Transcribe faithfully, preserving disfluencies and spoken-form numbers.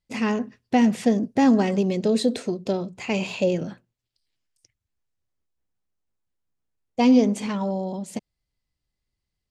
它半份半碗里面都是土豆，太黑了。单人餐哦，三